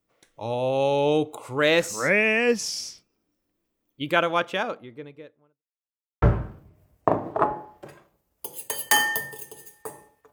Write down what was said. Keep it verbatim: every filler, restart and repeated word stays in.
Oh, Chris. Chris. You got to watch out. You're going to get one.